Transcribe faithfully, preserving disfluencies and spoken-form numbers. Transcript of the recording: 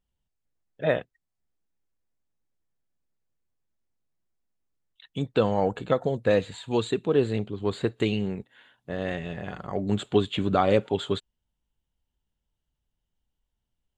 É, então, ó, o que que acontece? Se você, por exemplo, você tem é, algum dispositivo da Apple, se você